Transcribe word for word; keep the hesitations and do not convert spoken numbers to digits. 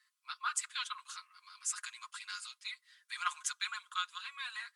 מה, מה הציפיות שלנו בכלל, מהשחקנים מבחינה הזאת, ואם אנחנו מצפים להם מכל הדברים האלה,